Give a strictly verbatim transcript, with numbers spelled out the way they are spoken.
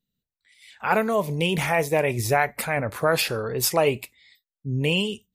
I don't know if Nate has that exact kind of pressure. It's like Nate